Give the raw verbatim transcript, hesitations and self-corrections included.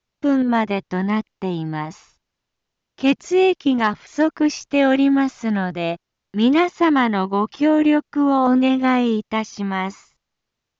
分までとなっています。血液が不足しておりますので、皆様のご協力をお願いいたします。